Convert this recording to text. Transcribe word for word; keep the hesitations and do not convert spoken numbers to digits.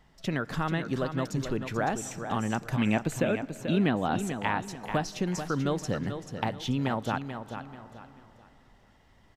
Question or comment you'd like Milton to address on an upcoming episode, email us at questions for milton at gmail dot com.